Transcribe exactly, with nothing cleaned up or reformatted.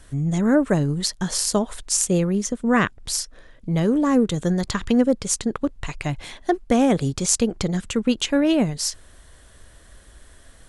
There arose a soft series of raps, no louder than the tapping of a distant woodpecker, and barely distinct enough to reach her ears.